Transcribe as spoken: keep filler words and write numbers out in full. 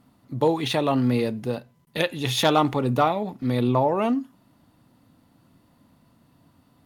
Bo i källaren med äh, källaren på The Dow med Lauren.